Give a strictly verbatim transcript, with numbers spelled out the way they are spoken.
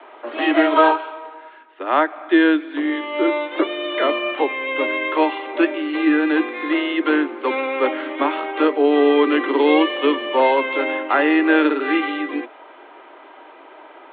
Zwiebelrot, sagt der süße Zuckerpuppe, kochte ihr ne Zwiebelsuppe, machte ohne große Worte eine riesen